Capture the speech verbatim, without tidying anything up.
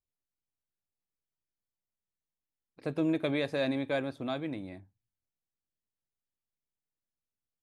अच्छा, तुमने कभी ऐसा एनिमे के बारे में सुना भी नहीं है?